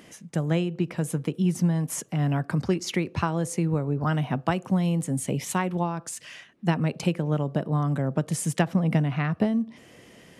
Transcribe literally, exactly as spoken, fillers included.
delayed because of the easements and our complete street policy where we want to have bike lanes and safe sidewalks. That might take a little bit longer, but this is definitely going to happen.